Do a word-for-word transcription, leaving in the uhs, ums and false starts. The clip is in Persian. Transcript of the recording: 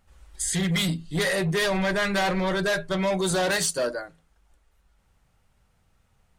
فیبی، یه عده اومدن در موردت به ما گزارش دادن.